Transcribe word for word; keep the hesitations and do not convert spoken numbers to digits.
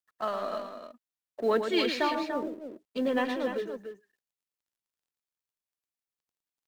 呃国际商务 （international business）。